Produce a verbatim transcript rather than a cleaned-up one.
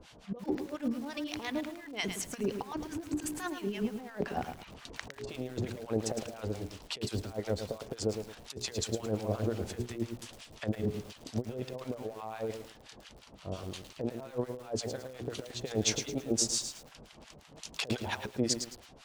Low-code money and awareness for the Autism Society of America. thirteen years ago, one in ten thousand kids was diagnosed with autism. This year it's one in one hundred fifty, and they really don't know why. Um, and now they're realizing early intervention and treatments can help these